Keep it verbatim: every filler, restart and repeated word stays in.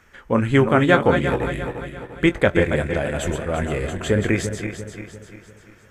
On hiukan jakomielinen, pitkäperjantaina suoraan Jeesuksen ristiin.